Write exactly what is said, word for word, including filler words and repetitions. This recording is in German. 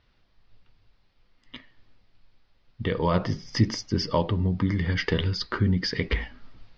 Der Ort ist Sitz des Automobilherstellers Koenigsegg.